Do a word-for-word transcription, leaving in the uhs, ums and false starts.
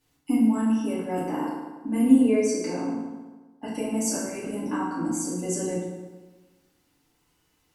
In one he had read that, many years ago, a famous Arabian alchemist had visited